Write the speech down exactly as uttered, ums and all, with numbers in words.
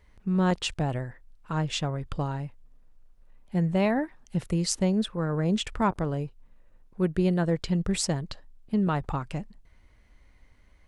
Much better, I shall reply. And there, if these things were arranged properly, would be another ten percent in my pocket.